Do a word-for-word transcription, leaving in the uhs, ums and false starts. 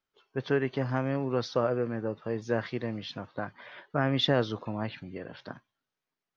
به طوری که همه او را صاحب مدادهای ذخیره میشناختند و همیشه از او کمک میگرفتند.